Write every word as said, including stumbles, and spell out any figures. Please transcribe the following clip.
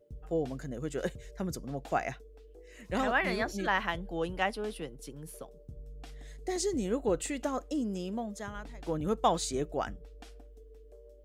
坡，我们可能也会觉得，哎、欸，他们怎么那么快啊？然后台湾人要是来韩国，应该就会觉得很惊悚。但是你如果去到印尼、孟加拉、泰国，你会爆血管。